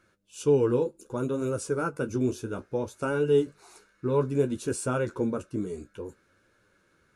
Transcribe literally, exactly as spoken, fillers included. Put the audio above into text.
solo quando nella serata giunse da Po Stanley l'ordine di cessare il combattimento.